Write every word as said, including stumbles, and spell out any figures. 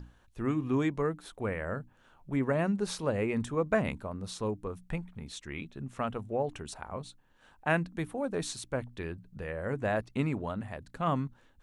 Through Louisburg Square, we ran the sleigh into a bank on the slope of Pinckney Street in front of Walter's house, and before they suspected there that anyone had come,